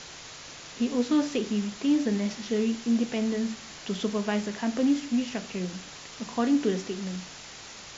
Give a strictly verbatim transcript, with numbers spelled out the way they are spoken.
He also said he retains the necessary independence to supervise the company's restructuring, according to the statement.